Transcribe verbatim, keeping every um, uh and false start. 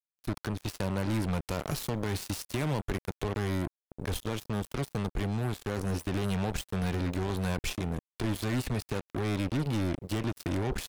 Конфессионализм – это особая система, при которой государственное устройство напрямую связано с делением общества на религиозные общины. То есть в зависимости от твоей религии делится и общество